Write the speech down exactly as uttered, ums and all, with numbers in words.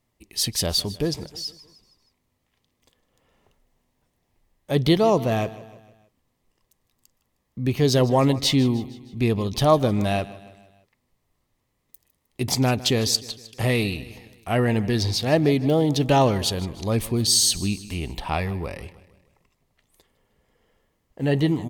successful business. I did all that because I wanted to be able to tell them that it's not just, hey, I ran a business and I made millions of dollars and life was sweet the entire way. And I didn't